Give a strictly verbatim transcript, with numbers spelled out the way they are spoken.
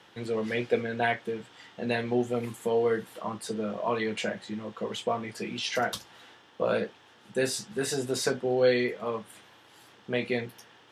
or make them inactive, and then move them forward onto the audio tracks, you know, corresponding to each track. But this this is the simple way of making